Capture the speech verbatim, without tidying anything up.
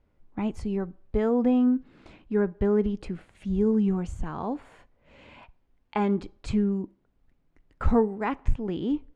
right? So you're building your ability to feel yourself and to correctly